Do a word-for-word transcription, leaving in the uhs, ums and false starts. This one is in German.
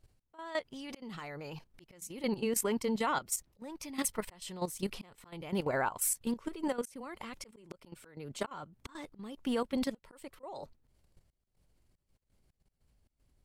But you didn't hire me because you didn't use LinkedIn Jobs. LinkedIn has professionals you can't find anywhere else, including those who aren't actively looking for a new job, but might be open to the perfect role.